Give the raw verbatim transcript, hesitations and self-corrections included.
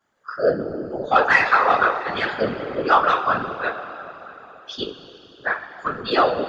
คือหนูหนูเข้าใจค่ะว่าแบบอันนี้คือหนูยอมรับว่าหนูแบบผิดแบบคนเดียว